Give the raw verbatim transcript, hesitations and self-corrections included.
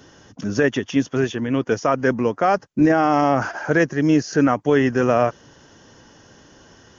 zece cincisprezece minute s-a deblocat, ne-a retrimis înapoi de la